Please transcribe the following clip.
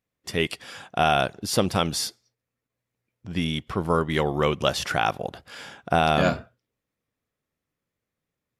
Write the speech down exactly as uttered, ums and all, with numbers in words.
take uh, sometimes the proverbial road less traveled. Um, yeah.